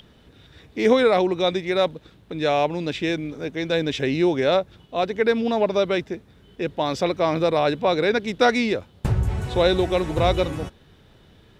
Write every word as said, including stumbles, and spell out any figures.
ਇਹੋ ਹੀ ਰਾਹੁਲ ਗਾਂਧੀ ਜਿਹੜਾ ਪੰਜਾਬ ਨੂੰ ਨਸ਼ੇ ਕਹਿੰਦਾ ਨਸ਼ਈ ਹੋ ਗਿਆ, ਅੱਜ ਕਿਹੜੇ ਮੂੰਹ ਨਾਲ ਵੜਦਾ ਪਿਆ ਇੱਥੇ। ਇਹ ਪੰਜ ਸਾਲ ਕਾਂਗਰਸ ਦਾ ਰਾਜ ਭਾਗ ਰਿਹਾ, ਇਹਨਾਂ ਕੀਤਾ ਕੀ ਆ? ਸਵਾਏ ਲੋਕਾਂ ਨੂੰ ਗੁੰਮਰਾਹ ਕਰਨ ਦਾ।